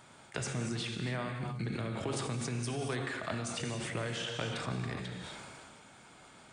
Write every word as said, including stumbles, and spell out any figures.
dass man sich mehr mit einer größeren Sensorik an das Thema Fleisch halt rangeht.